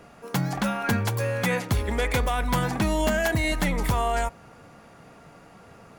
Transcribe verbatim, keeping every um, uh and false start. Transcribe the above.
Yeah, you make a bad man do anything for ya.